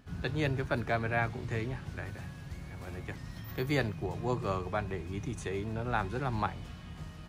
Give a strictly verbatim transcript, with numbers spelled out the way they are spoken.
Tất nhiên cái phần camera cũng thế nhá. Đây đây, các bạn thấy chưa? Cái viền của Google các bạn để ý thì sẽ nó làm rất là mạnh.